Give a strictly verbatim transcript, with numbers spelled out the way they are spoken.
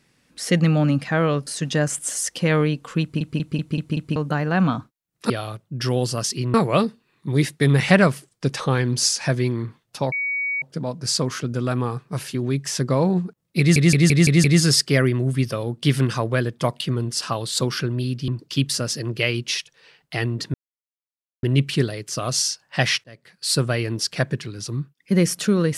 Sydney Morning Herald suggests scary, creepy dilemma. Yeah, draws us in. Oh, well, we've been ahead of the times, having talked about the social dilemma a few weeks ago. It is, it is, it is, it is, it is, it is a scary movie, though, given how well it documents how social media keeps us engaged and manipulates us. Hashtag surveillance capitalism. It is truly